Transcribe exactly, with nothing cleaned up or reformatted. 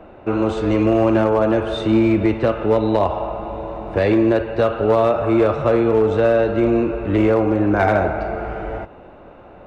المسلمون ونفسي بتقوى الله، فإن التقوى هي خير زاد ليوم المعاد.